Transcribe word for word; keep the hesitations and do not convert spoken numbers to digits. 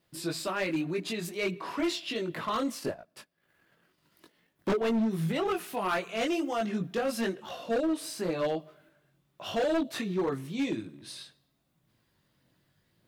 society, which is a Christian concept. But when you vilify anyone who doesn't wholesale hold to your views,